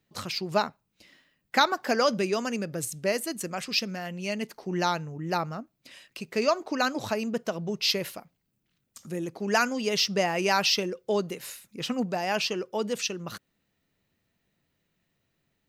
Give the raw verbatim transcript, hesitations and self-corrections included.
חשובה. כמה קלות ביום אני מבזבזת, זה משהו שמעניין את כולנו. למה? כי כיום כולנו חיים בתרבות שפע, ולכולנו יש בעיה של עודף. יש לנו בעיה של עודף של מחר.